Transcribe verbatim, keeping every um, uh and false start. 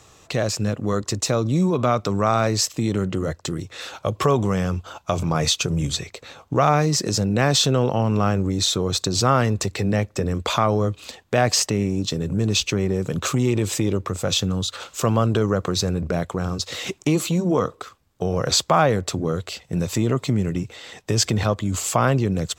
Podcast Network to tell you about the Rise Theater Directory, a program of Maestro Music. Rise is a national online resource designed to connect and empower backstage and administrative and creative theater professionals from underrepresented backgrounds. If you work or aspire to work in the theater community, this can help you find your next